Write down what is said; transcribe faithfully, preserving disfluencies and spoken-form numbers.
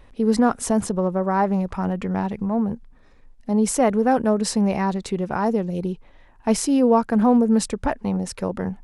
He was not sensible of arriving upon a dramatic moment, and he said, without noticing the attitude of either lady, "I see you walking home with Mister Putney, Miss Kilburn."